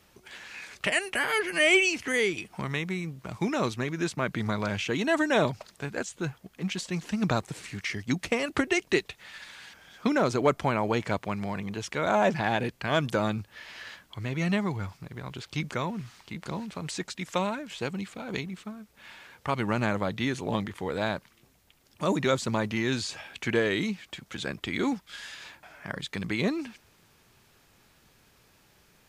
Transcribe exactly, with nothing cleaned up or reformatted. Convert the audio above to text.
ten thousand eighty-three. Or maybe, who knows, maybe this might be my last show. You never know. That's the interesting thing about the future. You can't predict it. Who knows at what point I'll wake up one morning and just go, I've had it, I'm done. Or maybe I never will. Maybe I'll just keep going, keep going. So I'm sixty-five, seventy-five, eighty-five. Probably run out of ideas long before that. Well, we do have some ideas today to present to you. Harry's going to be in.